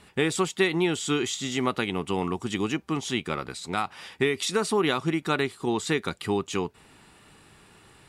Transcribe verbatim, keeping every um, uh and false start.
えー、そしてニュースしちじまたぎのゾーンろくじごじゅっぷん過ぎからですが、えー、岸田総理アフリカ歴訪成果強調。